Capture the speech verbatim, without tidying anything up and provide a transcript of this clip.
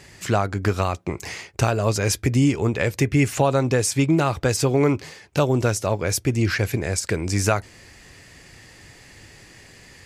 Schieflage geraten. Teile aus S P D und F D P fordern deswegen Nachbesserungen. Darunter ist auch S P D-Chefin Esken. Sie sagt,